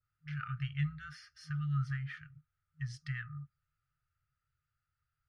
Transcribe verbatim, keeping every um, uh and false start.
The Indus civilization is dim.